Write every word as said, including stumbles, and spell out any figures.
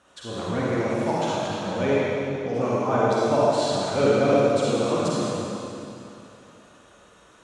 'Twas a regular fox hunt on the way. Although I was the fox, I heard well that 'twas a huntsman.